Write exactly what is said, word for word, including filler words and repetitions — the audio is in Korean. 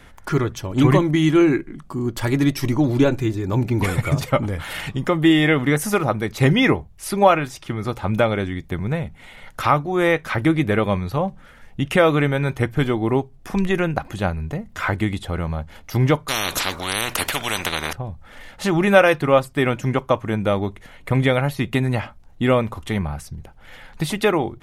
그렇죠. 인건비를 그 자기들이 줄이고 우리한테 이제 넘긴 거니까. 그렇죠. 네. 인건비를 우리가 스스로 담당, 재미로 승화를 시키면서 담당을 해주기 때문에 가구의 가격이 내려가면서 이케아 그러면은 대표적으로 품질은 나쁘지 않은데 가격이 저렴한 중저가 가구의 대표 브랜드가 돼서 사실 우리나라에 들어왔을 때 이런 중저가 브랜드하고 경쟁을 할 수 있겠느냐 이런 걱정이 많았습니다. 근데 실제로